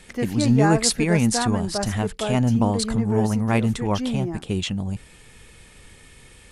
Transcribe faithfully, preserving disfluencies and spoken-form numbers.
It was a new experience to us to have cannonballs come rolling right into our camp occasionally.